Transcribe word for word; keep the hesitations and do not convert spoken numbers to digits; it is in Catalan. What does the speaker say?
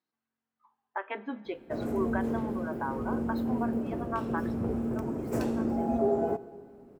Aquests objectes col·locats damunt una taula es convertien en els màxims protagonistes del seu somni.